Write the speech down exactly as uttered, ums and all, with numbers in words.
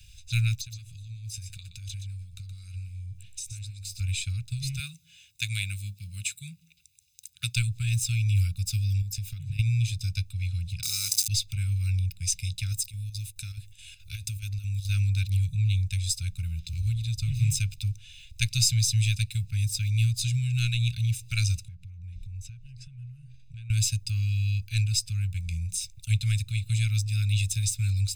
Zrovna třeba v Olomouci teďka otevřeli novou kavárnu Snažník Story Short Hostel, tak mají novou pobočku. A to je úplně něco jiného, jako co v Olomouci fakt není, že to je takový hodně art, posprejovaný, takový skejťácký v uvozovkách a je to vedle muzea moderního umění, takže se to jako do toho hodí do toho mm-hmm. konceptu. Tak to si myslím, že je taky úplně něco jiného, což možná není ani v Praze takový podobný koncept. Jak se jmenuje? Jmenuje se to End of Story Begins. Oni to mají takový jakože rozdělený, že celý se jmenuje Long